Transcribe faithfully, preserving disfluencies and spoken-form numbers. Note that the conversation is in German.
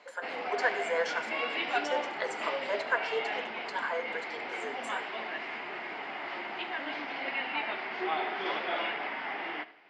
von den Muttergesellschaften gemietet als Komplettpaket mit Unterhalt durch den Besitzer.